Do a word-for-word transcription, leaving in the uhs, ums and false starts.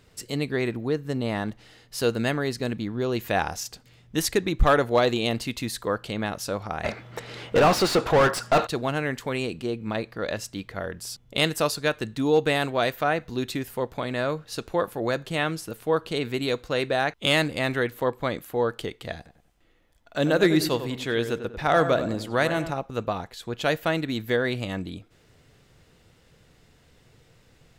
It's integrated with the NAND, so the memory is going to be really fast. This could be part of why the Antutu score came out so high. It also supports up to one hundred twenty-eight gig micro S D cards. And it's also got the dual band Wi-Fi, Bluetooth four point oh, support for webcams, the four K video playback, and Android four point four KitKat. Another, Another useful feature, feature is that the power button is right on top of the box, which I find to be very handy.